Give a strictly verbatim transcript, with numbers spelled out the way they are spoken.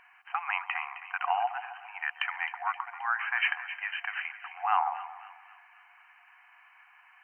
Some maintained that all that is needed to make work more efficient is to feed them well.